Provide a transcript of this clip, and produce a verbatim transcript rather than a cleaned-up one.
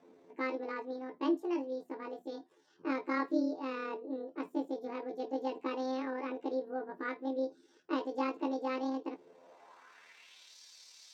सरकारी मुलाजमीन और पेंशनर भी इस हवाले से काफ़ी अरसे से जो है वो जद्दोजहद कर रहे हैं और अनकरीब वो वफाक में भी एहतजाज करने जा रहे हैं।